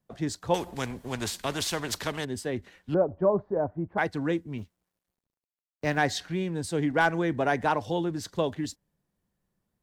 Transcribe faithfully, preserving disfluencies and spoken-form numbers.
his coat when, when the other servants come in and say, look, Joseph, he tried to rape me. And I screamed, and so he ran away, but I got a hold of his cloak. Here's